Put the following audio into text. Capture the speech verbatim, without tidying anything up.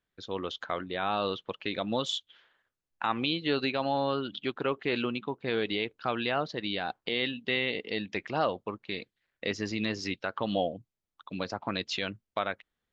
o los cableados, porque digamos, a mí yo digamos, yo creo que el único que debería ir cableado sería el de el teclado, porque ese sí necesita como, como esa conexión para que